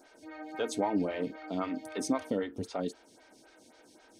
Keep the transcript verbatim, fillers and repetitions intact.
That's one way. Um, it's not very precise.